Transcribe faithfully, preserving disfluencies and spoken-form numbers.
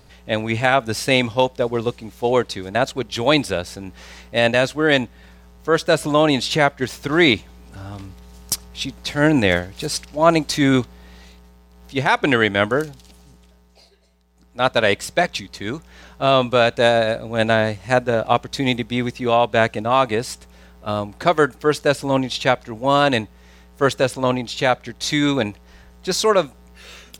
and we have the same hope that we're looking forward to, and that's what joins us. And and as we're in First Thessalonians chapter three, um, if you turn there, just wanting to, if you happen to remember, not that I expect you to, um, but uh, when I had the opportunity to be with you all back in August, um, covered First Thessalonians chapter one and First Thessalonians chapter two, and just sort of